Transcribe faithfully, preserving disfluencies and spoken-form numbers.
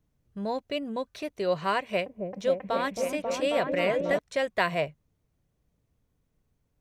मोपिन मुख्य त्योहार है जो पाँच से छः अप्रैल तक चलता है।